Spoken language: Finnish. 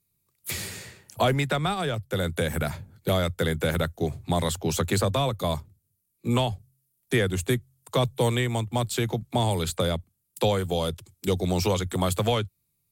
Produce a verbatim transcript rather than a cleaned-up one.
Ai mitä mä ajattelen tehdä ja ajattelin tehdä, kun marraskuussa kisat alkaa? No, tietysti katsoa niin monta matsia kuin mahdollista ja toivoo, että joku mun suosikkimaista voittaa.